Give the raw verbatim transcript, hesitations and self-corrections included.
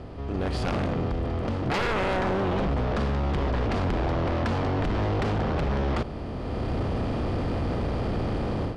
next time. Bye.